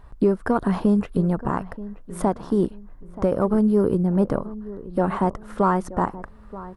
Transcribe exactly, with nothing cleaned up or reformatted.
"You've got a hinge in your back," said he. "They open you in the middle. Your head flies back."